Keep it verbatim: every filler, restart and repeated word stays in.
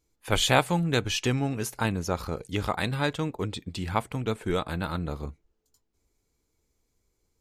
Verschärfung der Bestimmungen ist eine Sache, ihre Einhaltung und die Haftung dafür eine andere.